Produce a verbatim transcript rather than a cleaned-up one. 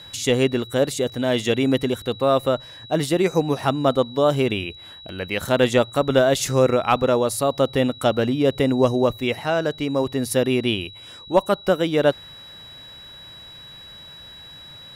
شهد القرش أثناء جريمة الاختطاف الجريح محمد الظاهري الذي خرج قبل أشهر عبر وساطة قبلية وهو في حالة موت سريري، وقد تغيرت